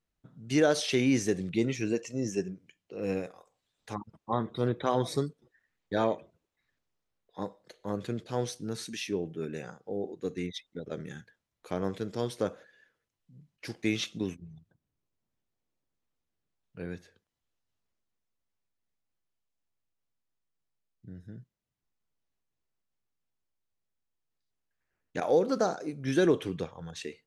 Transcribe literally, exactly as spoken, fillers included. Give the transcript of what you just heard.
Biraz şeyi izledim. Geniş özetini izledim. Ee, Tam- Anthony Townsend ya, A- Anthony Townsend nasıl bir şey oldu öyle ya? O, o da değişik bir adam yani. Karl Anthony Towns da çok değişik bir uzun. Evet. Hı hı. Ya orada da güzel oturdu ama şey.